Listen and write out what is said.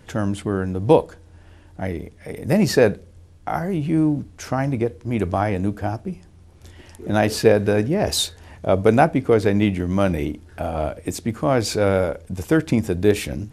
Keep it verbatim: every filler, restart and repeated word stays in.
terms were in the book. I, I, then he said, "Are you trying to get me to buy a new copy?" And I said, uh, yes, uh, but not because I need your money. Uh, it's because uh, the thirteenth edition